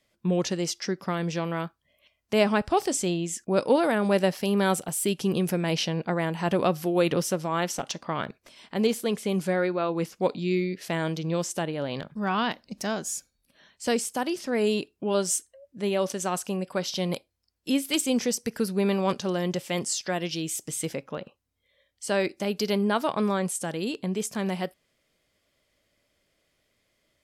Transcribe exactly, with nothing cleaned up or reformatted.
more to this true crime genre. Their hypotheses were all around whether females are seeking information around how to avoid or survive such a crime. And this links in very well with what you found in your study, Alina. Right, it does. So study three was the authors asking the question, is this interest because women want to learn defense strategies specifically? So they did another online study, and this time they had